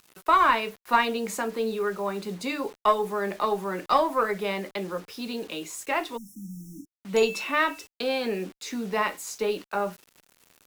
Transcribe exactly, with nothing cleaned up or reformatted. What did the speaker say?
Five, finding something you are going to do over and over and over again and repeating a schedule. They tapped in to that state of